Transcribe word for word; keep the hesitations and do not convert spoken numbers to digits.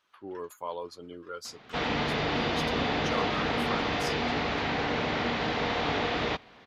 Pour follows a new recipe introduced to John and friends.